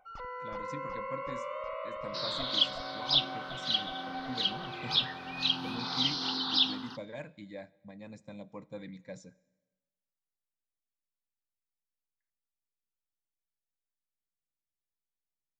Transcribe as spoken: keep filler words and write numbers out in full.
Claro, sí, porque aparte es, es tan fácil que dices, wow, qué fácil lo obtuve, ¿no? Con un clic le di pagar y ya, mañana está en la puerta de mi casa.